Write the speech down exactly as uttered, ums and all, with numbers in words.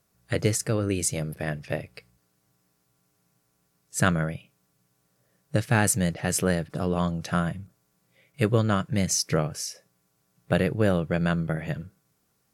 a Disco Elysium fanfic. Summary. The Phasmid has lived a long time. It will not miss Stross, but it will remember him.